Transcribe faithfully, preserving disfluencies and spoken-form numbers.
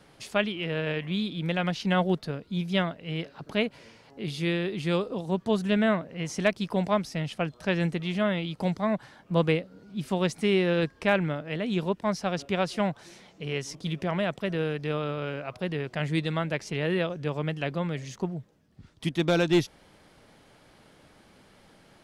cheval, euh, lui, il met la machine en route, il vient et après, je, je repose les mains et c'est là qu'il comprend, c'est un cheval très intelligent et il comprend, bon ben, il faut rester euh, calme et là, il reprend sa respiration et ce qui lui permet après, de, de, euh, après de, quand je lui demande d'accélérer, de remettre la gomme jusqu'au bout. Tu t'es baladé